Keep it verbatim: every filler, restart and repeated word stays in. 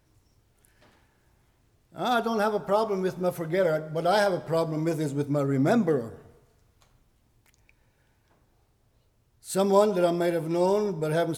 I don't have a problem with my forgetter. What I have a problem with is with my rememberer. Someone that I might have known but haven't